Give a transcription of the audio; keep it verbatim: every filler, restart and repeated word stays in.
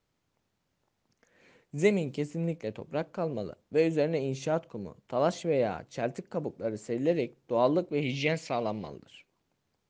Zemin kesinlikle toprak kalmalı ve üzerine inşaat kumu, talaş veya çeltik kabukları serilerek doğallık ve hijyen sağlanmalıdır.